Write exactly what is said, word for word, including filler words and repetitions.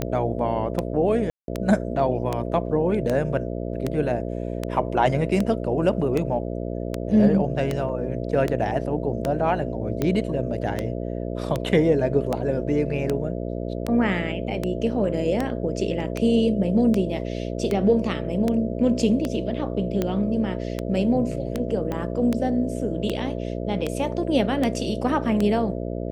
đầu bò tóc rối, đầu bò tóc rối để mình kiểu như là học lại những cái kiến thức cũ lớp mười, mười một để ừ. ôn thi thôi, chơi cho đã, tối cùng tới đó là ngồi dí đít lên mà chạy. Còn kia là ngược lại, là đầu tiên em nghe luôn á. Không phải, tại vì cái hồi đấy á, của chị là thi mấy môn gì nhỉ? Chị là buông thả mấy môn môn chính thì chị vẫn học bình thường, nhưng mà mấy môn phụ như kiểu là công dân, sử địa ấy, là để xét tốt nghiệp á, là chị có học hành gì đâu.